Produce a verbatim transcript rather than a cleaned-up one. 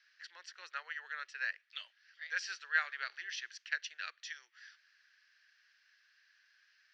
Six months ago is not what you're working on today. No. Right. This is the reality about leadership, is catching up to